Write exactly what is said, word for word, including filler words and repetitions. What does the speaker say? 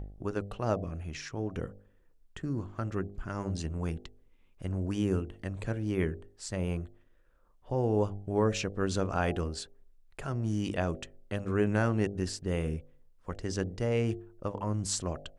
with a club on his shoulder, two hundred pounds in weight, and wheeled and careered, saying, "Ho, worshippers of idols, come ye out, and renown it this day, for 'tis a day of onslaught